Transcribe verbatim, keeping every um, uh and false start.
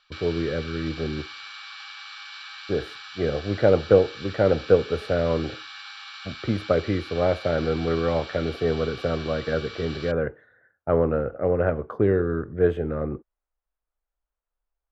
before we ever even this, you know, we kind of built we kind of built the sound piece by piece the last time, and we were all kind of seeing what it sounded like as it came together. I want to I want to have a clearer vision on